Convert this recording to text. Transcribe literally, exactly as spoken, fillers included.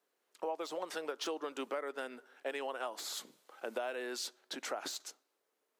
Well, there's one thing that children do better than anyone else, and that is to trust.